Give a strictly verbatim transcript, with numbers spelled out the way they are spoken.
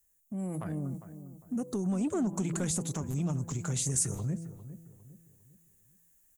うんはいうん、だと、まあ、今の繰り返しだと多分今の繰り返しですよね。